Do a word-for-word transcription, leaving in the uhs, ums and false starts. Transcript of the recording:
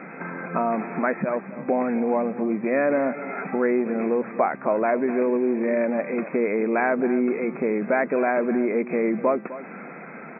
Um, myself, born in New Orleans, Louisiana, raised in a little spot called Labadeville, Louisiana, a k a. Labadee, a k a. Back of Labadee, a k a. Buck,